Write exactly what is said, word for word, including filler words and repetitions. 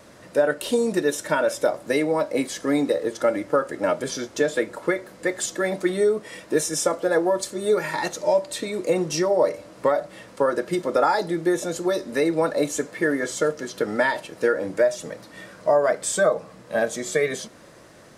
that are keen to this kind of stuff. They want a screen that is going to be perfect. Now, if this is just a quick fix screen for you, this is something that works for you, hats off to you, enjoy. But for the people that I do business with, they want a superior surface to match their investment. Alright, so as you say this